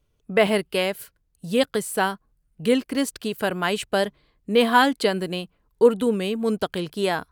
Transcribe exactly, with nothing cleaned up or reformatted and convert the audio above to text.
بہرکیف یہ قصہ گلکرسٹ کی فرمائش پر نہال چند نے اردو میں منتقل کیا ۔